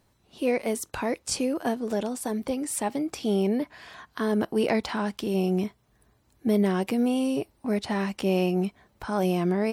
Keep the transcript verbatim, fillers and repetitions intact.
Here is part two of Little Something seventeen. Um, we are talking monogamy, we're talking polyamory,